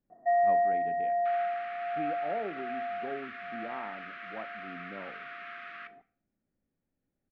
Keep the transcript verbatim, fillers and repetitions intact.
how great it is. He always goes beyond what we know.